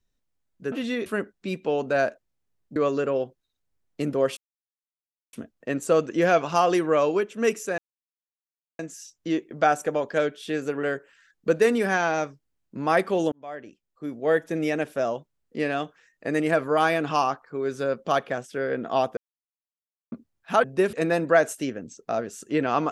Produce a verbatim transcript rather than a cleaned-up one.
the different people that do a little endorsement. And so you have Holly Rowe, which makes sense. Basketball coach is a rare, but then you have Michael Lombardi, who worked in the N F L, you know, and then you have Ryan Hawk, who is a podcaster and author. How different, and then Brad Stevens, obviously, you know, I'm